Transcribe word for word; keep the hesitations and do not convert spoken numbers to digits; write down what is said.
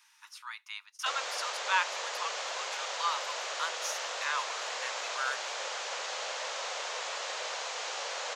That's right, David. Some episodes back, we were talking about your love of the unseen hour, and we were